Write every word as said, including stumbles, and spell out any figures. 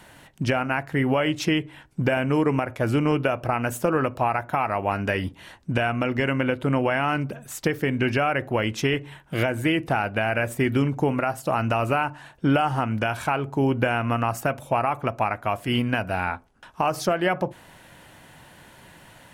جان اکری وایي چې د نور مرکزونو د پرانستلو لپاره کار روان دی. د ملګرو ملتونو ویاند سټيفن دوجارک وایي چې غزې ته د رسیدونکو مرستو اندازه لا هم د خلکو د مناسب خوراک لپاره کافي نه ده. استرالیا په